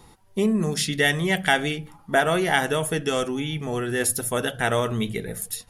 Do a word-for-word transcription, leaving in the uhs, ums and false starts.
این نوشیدنی قوی برای اهداف دارویی مورد استفاده قرار میگرفت.